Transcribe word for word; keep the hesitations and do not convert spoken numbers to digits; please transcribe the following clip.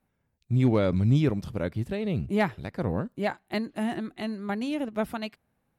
nieuwe manier om te gebruiken in je training. Ja. Lekker hoor. Ja, en, en, en manieren waarvan ik